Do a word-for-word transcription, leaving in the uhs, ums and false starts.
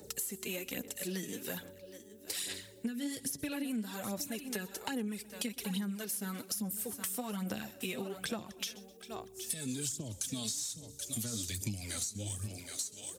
sitt eget liv. När vi spelar in det här avsnittet är det mycket kring händelsen som fortfarande är oklart. Ännu saknas väldigt många svar. Många svar.